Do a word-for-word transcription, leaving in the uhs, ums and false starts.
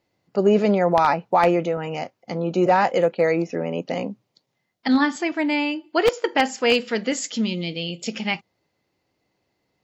believe in your why, why you're doing it. And you do that, it'll carry you through anything. And lastly, Renee, what is the best way for this community to connect?